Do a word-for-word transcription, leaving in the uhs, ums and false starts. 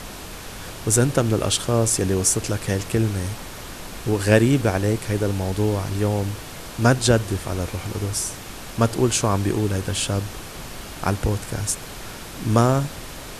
وإذا أنت من الأشخاص يلي وصلت لك هاي الكلمة وغريب عليك هيدا الموضوع اليوم، ما تجدف على الروح القدس، ما تقول شو عم بيقول هيدا الشاب على البودكاست، ما